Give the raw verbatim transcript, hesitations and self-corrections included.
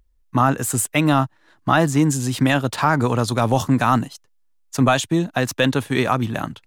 Mal ist es enger, mal sehen sie sich mehrere Tage oder sogar Wochen gar nicht. Zum Beispiel, als Bente für ihr Abi lernt.